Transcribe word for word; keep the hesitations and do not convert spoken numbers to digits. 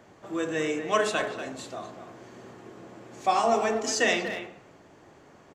with a motorcycle install. Follow it the same.